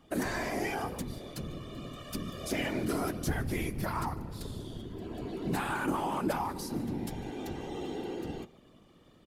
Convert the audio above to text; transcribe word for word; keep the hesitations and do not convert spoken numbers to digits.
And I am ten good turkey cocks, nine horned oxen,